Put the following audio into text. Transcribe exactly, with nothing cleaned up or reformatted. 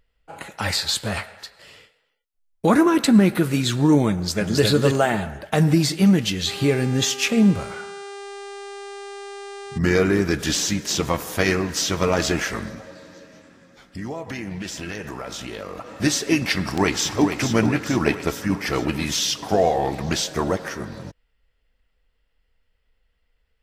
I suspect. What am I to make of these ruins that litter the land, and these images here in this chamber? Merely the deceits of a failed civilization. You are being misled, Raziel. This ancient race hoped to manipulate the future with these scrawled misdirections.